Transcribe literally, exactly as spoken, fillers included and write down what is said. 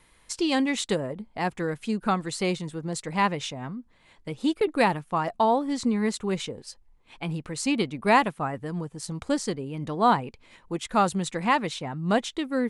He understood, after a few conversations with Mister Havisham, that he could gratify all his nearest wishes, and he proceeded to gratify them with a simplicity and delight which caused Mister Havisham much diversion.